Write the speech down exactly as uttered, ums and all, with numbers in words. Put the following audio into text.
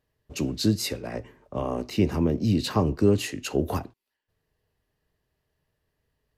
组织起来，呃，替他们译唱歌曲筹款。